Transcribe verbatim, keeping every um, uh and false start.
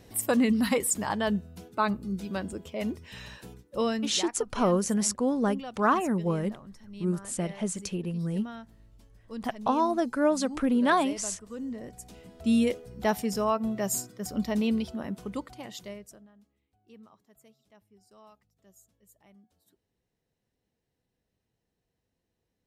von den meisten anderen Banken, die man so kennt. You should suppose in a school like Briarwood, Ruth said hesitatingly, that all the girls are pretty nice. Die dafür sorgen, dass das Unternehmen nicht nur ein Produkt herstellt, sondern eben auch tatsächlich dafür sorgt, dass es ein